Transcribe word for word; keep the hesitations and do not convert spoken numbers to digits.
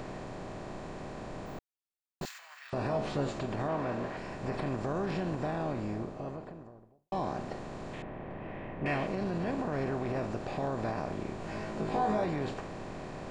It helps us determine the conversion value of a convertible bond. Now, in the numerator, we have the par value. The par value is